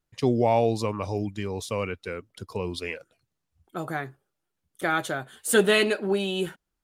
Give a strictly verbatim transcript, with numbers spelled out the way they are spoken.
walls on the whole deal started to to close in. Okay, gotcha. So then we